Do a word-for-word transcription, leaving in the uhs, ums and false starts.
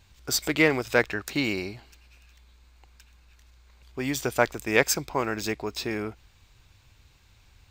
Let's begin with vector p. We'll use the fact that the x component is equal to